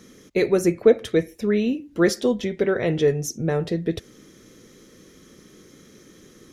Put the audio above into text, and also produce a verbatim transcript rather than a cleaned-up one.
It was equipped with three Bristol Jupiter engines mounted between.